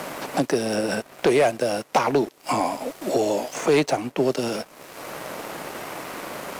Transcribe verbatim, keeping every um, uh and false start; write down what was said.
那个对岸的大陆啊，我非常多的